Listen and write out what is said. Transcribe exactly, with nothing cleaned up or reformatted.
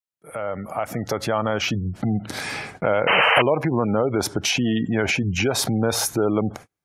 Um, I think Tatiana, she, uh, a lot of people don't know this, but she, you know, she just missed the Olymp